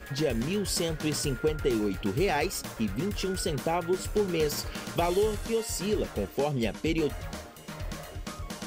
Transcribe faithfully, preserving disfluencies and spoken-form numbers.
de mil cento e cinquenta e oito reais e vinte e um centavos por mês, valor que oscila conforme a periodicidade